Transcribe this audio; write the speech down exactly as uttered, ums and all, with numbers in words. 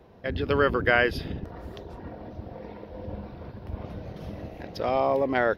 Edge of the river, guys. That's all America.